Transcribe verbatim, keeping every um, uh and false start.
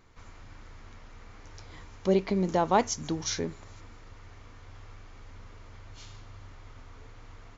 порекомендовать души